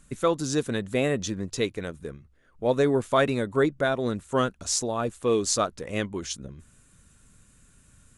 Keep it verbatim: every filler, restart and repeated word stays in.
They felt as if an advantage had been taken of them. While they were fighting a great battle in front, a sly foe sought to ambush them.